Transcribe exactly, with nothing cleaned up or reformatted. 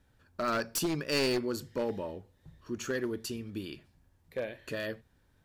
Uh, team A was Bobo, who traded with Team B. Okay. Okay.